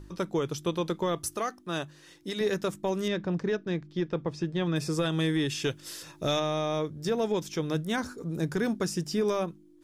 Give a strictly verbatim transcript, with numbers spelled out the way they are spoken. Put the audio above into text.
такое? Это что-то такое абстрактное? Или это вполне конкретные какие-то повседневные осязаемые вещи? Дело вот в чем. На днях Крым посетила